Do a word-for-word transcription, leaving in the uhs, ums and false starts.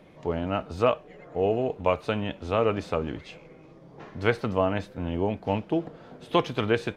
poena za ovo bacanje za Radisavljevića. dvesta dvanaest na njegovom kontu, sto četrdeset